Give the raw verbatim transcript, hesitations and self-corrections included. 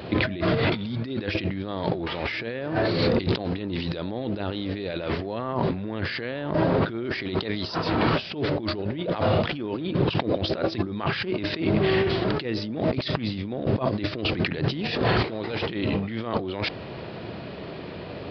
spéculer. L'idée d'acheter du vin aux enchères étant bien évidemment d'arriver à l'avoir moins cher que chez les cavistes. Sauf qu'aujourd'hui, a priori, ce qu'on constate, c'est que le marché est fait quasiment exclusivement par des fonds spéculatifs qui ont acheté du vin aux enchères